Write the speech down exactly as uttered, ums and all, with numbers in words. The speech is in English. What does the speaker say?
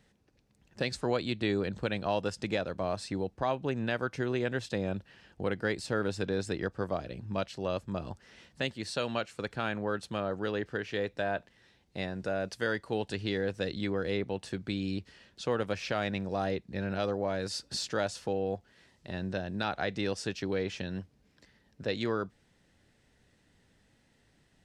Thanks for what you do in putting all this together, boss. You will probably never truly understand what a great service it is that you're providing. Much love, Mo. Thank you so much for the kind words, Mo. I really appreciate that. And uh, it's very cool to hear that you were able to be sort of a shining light in an otherwise stressful and uh, not ideal situation, that you were